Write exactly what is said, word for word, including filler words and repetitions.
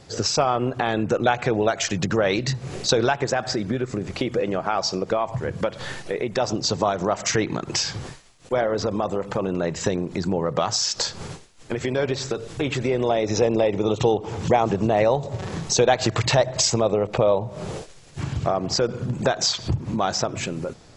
the sun and that lacquer will actually degrade. So lacquer is absolutely beautiful if you keep it in your house and look after it, but it doesn't survive rough treatment. Whereas a mother-of-pearl inlaid thing is more robust. And if you notice that each of the inlays is inlaid with a little rounded nail, so it actually protects the mother-of-pearl. Um, so that's my assumption. But